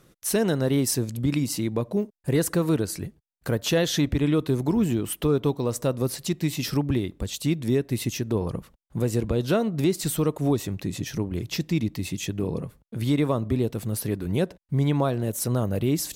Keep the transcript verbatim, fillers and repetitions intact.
Цены на рейсы в Тбилиси и Баку резко выросли. Кратчайшие перелеты в Грузию стоят около ста двадцати тысяч рублей, почти две тысячи долларов. В Азербайджан – двести сорок восемь тысяч рублей, четыре тысячи долларов. В Ереван билетов на среду нет, минимальная цена на рейс